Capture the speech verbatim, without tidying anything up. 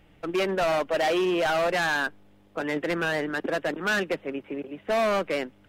viendo por ahí ahora con el tema del maltrato animal que se visibilizó, que